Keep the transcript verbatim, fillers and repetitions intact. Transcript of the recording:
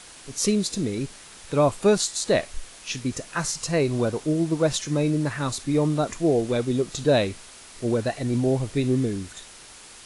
It seems to me that our first step should be to ascertain whether all the rest remain in the house beyond that wall where we look today, or whether any more have been removed.